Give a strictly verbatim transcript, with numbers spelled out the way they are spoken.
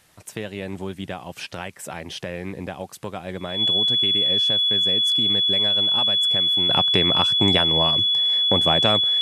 Ferien wohl wieder auf Streiks einstellen. In der Augsburger Allgemeinen drohte G D L-Chef Weselski mit längeren Arbeitskämpfen ab dem achten Januar. Und weiter: